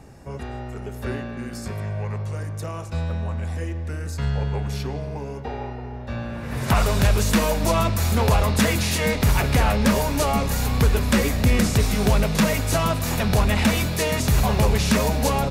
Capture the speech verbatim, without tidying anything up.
For the fakeness, if you wanna play tough and wanna hate this, I'll always show up. I don't ever slow up, no I don't take shit. I got no love for the fakeness. If you wanna play tough and wanna hate this, I'll always show up.